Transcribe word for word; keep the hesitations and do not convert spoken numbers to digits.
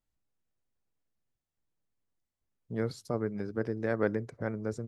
يا اسطى بالنسبة لي اللعبة اللي انت فعلا لازم